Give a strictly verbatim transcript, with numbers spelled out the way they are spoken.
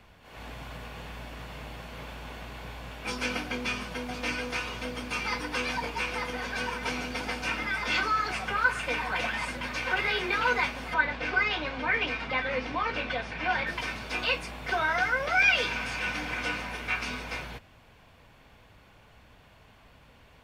Kellogg's Frosted Flakes, where they know that the fun of playing and learning together is more than just good. It's great!